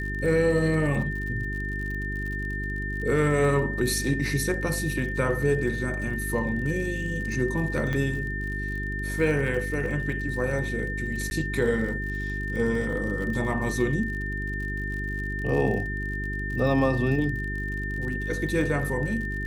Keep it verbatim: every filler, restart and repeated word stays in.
Euh, euh, c'est- je ne sais pas si je t'avais déjà informé. Je compte aller faire, faire un petit voyage touristique euh, euh, dans l'Amazonie. Oh, dans l'Amazonie. Oui. Est-ce que tu es déjà informé?